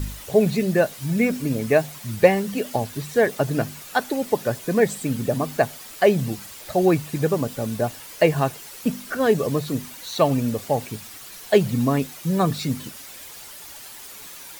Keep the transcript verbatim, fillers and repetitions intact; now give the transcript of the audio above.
ꯈꯣꯡꯖꯤꯟꯗ ꯂꯦꯞꯂꯤꯉꯩꯗ ꯕꯦꯡꯛꯀꯤ ꯑꯣꯐꯤꯁꯔ ꯑꯗꯨꯅ ꯑꯇꯣꯞꯄ ꯀꯁꯇꯃꯔꯁꯤꯡꯒꯤꯗꯃꯛꯇ ꯑꯩꯕꯨ ꯊꯑꯣꯏꯈꯤꯗꯕ ꯃꯇꯝꯗ ꯑꯩꯍꯥꯛ ꯏꯀꯥꯏꯕ ꯑꯃꯁꯨꯡ ꯁꯥꯎꯅꯤꯡꯕ ꯐꯥꯎꯈꯤ꯫ ꯑꯩꯒꯤ ꯃꯥꯏ ꯉꯥꯡꯁꯤꯟꯈꯤ꯫